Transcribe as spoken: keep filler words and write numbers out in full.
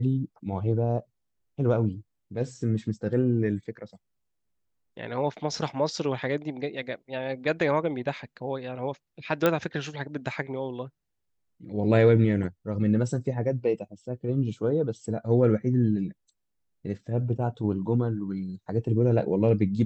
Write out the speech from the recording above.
لي موهبة حلوة قوي، بس مش مستغل الفكرة صح. يعني هو في مسرح مصر والحاجات دي بجد، يعني بجد يا جماعه كان بيضحك. هو يعني هو لحد دلوقتي على فكره اشوف الحاجات بتضحكني، اه والله. والله يا ابني انا رغم ان مثلا في حاجات بقيت احسها كرنج شوية، بس لا هو الوحيد اللي الافيهات بتاعته والجمل والحاجات اللي بيقولها لا والله بتجيب